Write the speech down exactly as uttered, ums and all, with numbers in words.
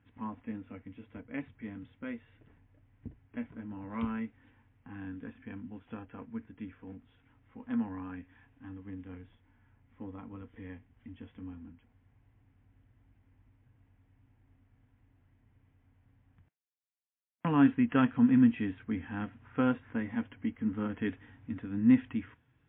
after in, so I can just type S P M space F M R I, and S P M will start up with the defaults for M R I, and the windows for that will appear in just a moment. To analyze the DICOM images we have, first they have to be converted into the nifty